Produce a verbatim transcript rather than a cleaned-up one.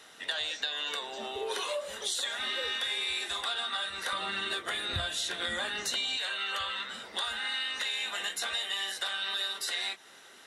I don't know. Soon may the wellerman come to bring us sugar and tea and rum. One day when the tonguing is done, we'll take